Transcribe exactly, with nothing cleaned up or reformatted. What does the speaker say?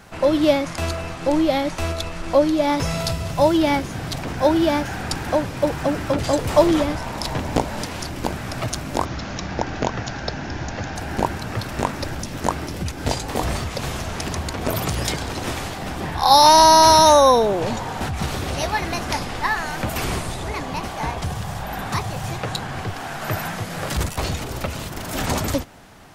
Oh yes, oh yes, oh yes, oh yes, oh yes, oh oh oh oh oh oh yes. Oh! They wanna mess us up. They wanna mess us. I just took